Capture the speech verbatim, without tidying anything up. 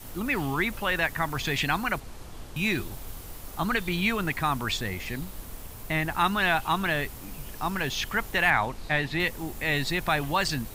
let me replay that conversation. I'm going to you. I'm going to be you in the conversation, and I'm going to I'm going to I'm going to script it out as it as if I wasn't